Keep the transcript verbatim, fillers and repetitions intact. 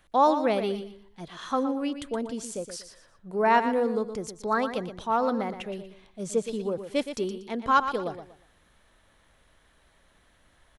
Already, at hungry twenty-six, Gravener looked as blank and parliamentary as if he were fifty and popular.